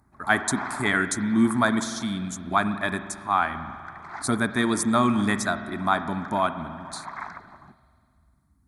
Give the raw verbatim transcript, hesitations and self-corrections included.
I took care to move my machines one at a time, so that there was no let-up in my bombardment.